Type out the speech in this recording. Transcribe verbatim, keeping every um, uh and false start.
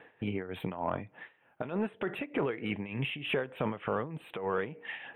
years now. And on this particular evening, she shared some of her own story